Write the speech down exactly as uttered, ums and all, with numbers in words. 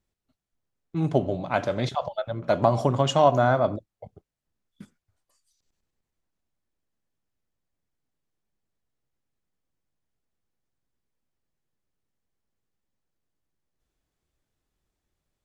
อืมผมผมอาจจะไม่ชอบตรงนั้นนะแต่บางคนเขาชอบนะแบบ